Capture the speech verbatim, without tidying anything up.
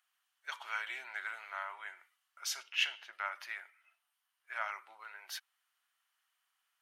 Iqbayliyen negren macwin, assa ččan tibaɛtiyin, iɛerbuben insan.